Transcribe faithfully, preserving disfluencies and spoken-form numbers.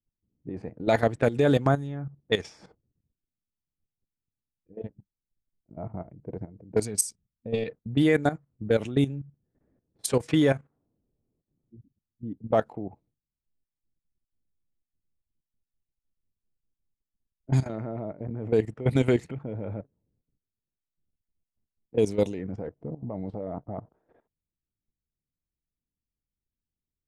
Dice, la capital de Alemania es. eh, ajá, interesante. Entonces, eh, Viena, Berlín, Sofía y Bakú. En efecto, en efecto. Es Berlín, exacto. Vamos a, a-